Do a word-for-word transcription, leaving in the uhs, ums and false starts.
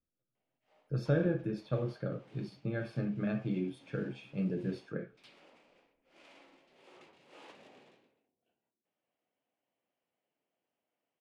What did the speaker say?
The site of this telescope is near Saint Matthew's Church in the district.